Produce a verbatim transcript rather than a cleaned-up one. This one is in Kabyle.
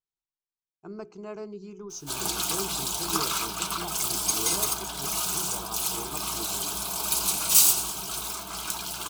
Am wakken ara n-yili uselwes kra n temsal yurǧan tasnagt n tdurar akken tezwiǧ ɣef tewnaḍt n ugama.